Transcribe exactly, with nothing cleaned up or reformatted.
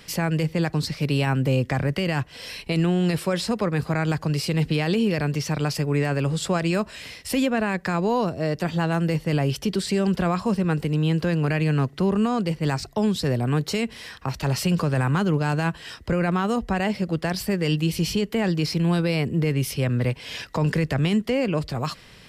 desde la Consejería de Carretera. En un esfuerzo por mejorar las condiciones viales y garantizar la seguridad de los usuarios, se llevará a cabo, eh, trasladan desde la institución trabajos de mantenimiento en horario nocturno desde las once de la noche hasta las cinco de la madrugada, programados para ejecutarse del diecisiete al diecinueve de diciembre. Concretamente, los trabajos